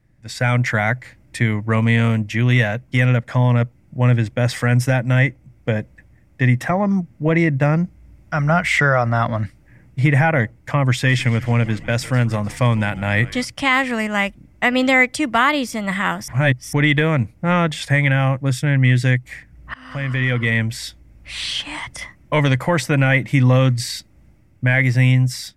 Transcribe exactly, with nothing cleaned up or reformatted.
the soundtrack to Romeo and Juliet. He ended up calling up one of his best friends that night, but did he tell him what he had done? I'm not sure on that one. He'd had a conversation with one of his best friends on the phone that night. Just casually, like, I mean, there are two bodies in the house. Hi, what are you doing? Oh, just hanging out, listening to music, playing video games. Shit. Over the course of the night, he loads magazines